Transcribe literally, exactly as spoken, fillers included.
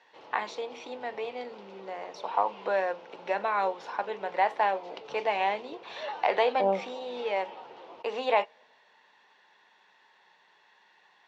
عشان في ما بين ال صحاب الجامعة وصحاب المدرسة وكده يعني، دايمًا اه في غيرة.